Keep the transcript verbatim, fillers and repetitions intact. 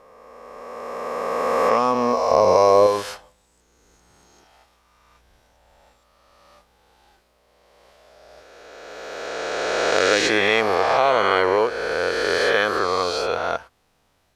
of